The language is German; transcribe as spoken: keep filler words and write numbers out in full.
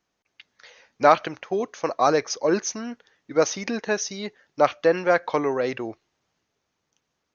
Nach dem Tod von Alex Olsen übersiedelte sie nach Denver, Colorado.